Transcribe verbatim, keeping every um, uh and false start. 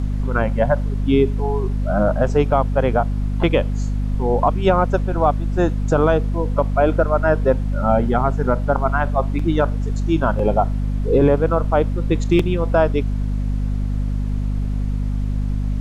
बनाया गया है, तो ये तो ऐसे ही काम करेगा, ठीक है। तो अभी यहाँ से फिर वापस से चलना है, इसको कंपाइल करवाना है, देन यहाँ से रन करवाना है। तो अब देखिए यहाँ पे सिक्सटीन आने लगा, तो इलेवन और फाइव तो सिक्सटीन ही होता है, देखिए